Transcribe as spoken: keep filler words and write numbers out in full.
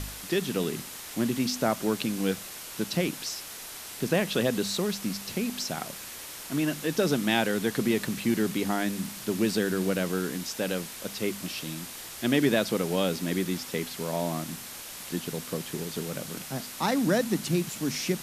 digitally? When did he stop working with the tapes? Because they actually had to source these tapes out. I mean, it, it doesn't matter. There could be a computer behind the wizard or whatever instead of a tape machine. And maybe that's what it was. Maybe these tapes were all on Digital Pro Tools or whatever. I, I read the tapes were shipped